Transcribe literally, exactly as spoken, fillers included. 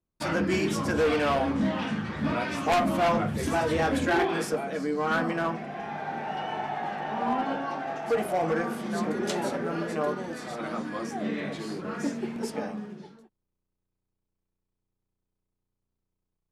To the beats, to the, you know, heartfelt, slightly abstractness of every rhyme, you know. Pretty formative, you know, you know. This guy.